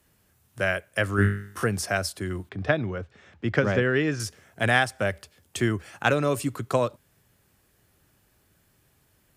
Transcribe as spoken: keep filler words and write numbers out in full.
that every prince has to contend with, because right. there is an aspect to, I don't know if you could call it